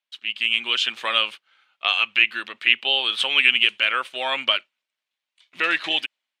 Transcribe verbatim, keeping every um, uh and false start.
speaking English in front of uh, a big group of people. It's only going to get better for him, but very cool to